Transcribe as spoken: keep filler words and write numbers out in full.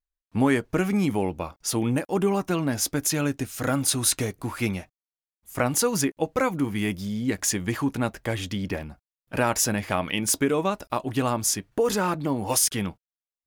Moje první volba jsou neodolatelné speciality francouzské kuchyně. Francouzi opravdu vědí, jak si vychutnat každý den. Rád se nechám inspirovat a udělám si pořádnou hostinu.